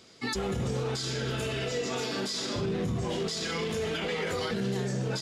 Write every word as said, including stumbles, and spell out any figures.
Let me get right.